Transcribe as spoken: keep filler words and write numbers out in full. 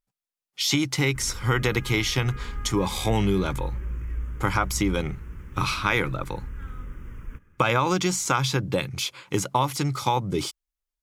She takes her dedication to a whole new level, perhaps even a higher level. Biologist Sasha Dench is often called the